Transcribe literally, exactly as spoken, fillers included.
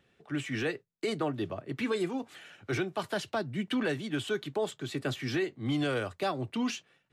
Le sujet est dans le débat. Et puis voyez-vous, je ne partage pas du tout l'avis de ceux qui pensent que c'est un sujet mineur, car on touche